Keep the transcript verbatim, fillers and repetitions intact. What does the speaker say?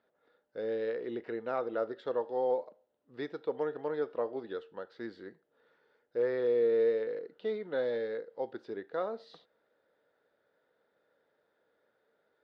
Ε, ειλικρινά, δηλαδή, ξέρω εγώ, δείτε το μόνο και μόνο για τα τραγούδια, ας πούμε, αξίζει. Ε, και είναι ο Πιτσιρικάς.